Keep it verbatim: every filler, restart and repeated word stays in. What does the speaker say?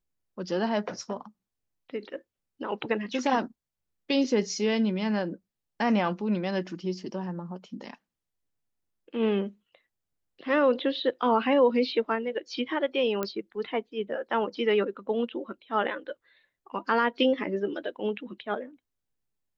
我觉得还不错。对的，那我不跟他去看。就像《冰雪奇缘》里面的那两部里面的主题曲都还蛮好听的呀。嗯，还有就是哦，还有我很喜欢那个其他的电影，我其实不太记得，但我记得有一个公主很漂亮的，哦，阿拉丁还是怎么的，公主很漂亮的。